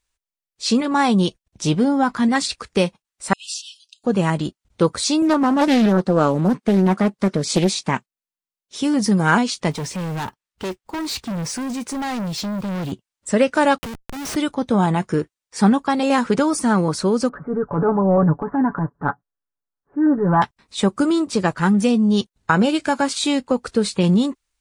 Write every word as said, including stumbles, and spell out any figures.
死ぬ前に自分は悲しくて寂しい男であり、独身のままでいようとは思っていなかったと記した。ヒューズが愛した女性は結婚式の数日前に死んでおり、それから結婚することはなく、その金や不動産を相続する子供を残さなかった。ヒューズは植民地が完全にアメリカ合衆国として認